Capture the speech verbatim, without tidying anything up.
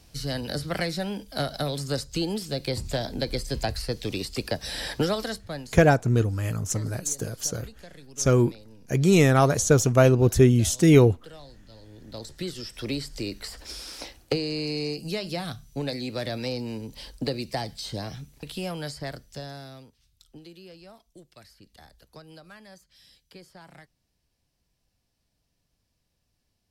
Es barregen eh, els destins d'aquesta d'aquesta taxa turística. Nosaltres pensem... Cut out the middleman on some of that stuff. So, so again, all that stuff's available to you still. Dels pisos turístics eh, ja hi ha un alliberament d'habitatge. Aquí hi ha una certa, diria jo, opacitat. Quan demanes què s'ha